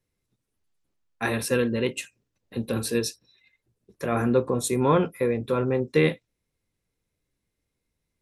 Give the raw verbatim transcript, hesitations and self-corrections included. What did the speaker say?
a ejercer el derecho. Entonces, trabajando con Simón, eventualmente